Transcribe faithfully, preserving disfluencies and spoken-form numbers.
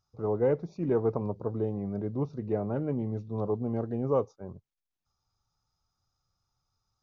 прилагает усилия в этом направлении наряду с региональными и международными организациями.